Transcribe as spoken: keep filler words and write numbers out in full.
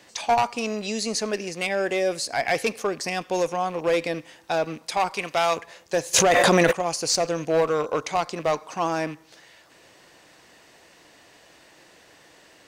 talking, using some of these narratives. I, I think, for example, of Ronald Reagan um, talking about the threat coming across the southern border or talking about crime.